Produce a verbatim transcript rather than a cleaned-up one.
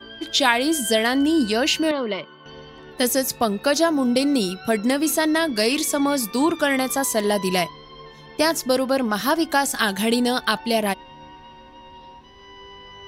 चाळीस जणांनी यश मिळवलंय. तसंच पंकजा मुंडेंनी फडणवीसांना गैरसमज दूर करण्याचा सल्ला दिलाय. त्याचबरोबर महाविकास आघाडीनं आपल्या